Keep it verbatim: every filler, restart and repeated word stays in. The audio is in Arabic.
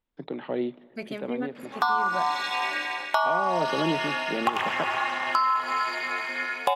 كنا حوالي ده في كان في تمانية في مراكز نفس. كتير بقى. اه تمانية في نفس يعني تحقق.